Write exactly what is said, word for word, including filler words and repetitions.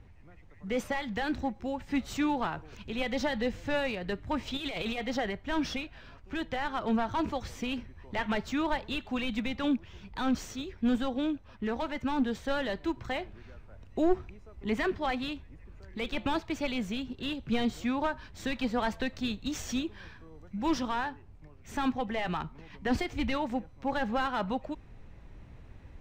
des salles d'entrepôt futures. Il y a déjà des feuilles de profil, il y a déjà des planchers. Plus tard, on va renforcer l'armature et couler du béton. Ainsi, nous aurons le revêtement de sol tout prêt où les employés, l'équipement spécialisé et bien sûr ce qui sera stocké ici bougera sans problème. Dans cette vidéo, vous pourrez voir beaucoup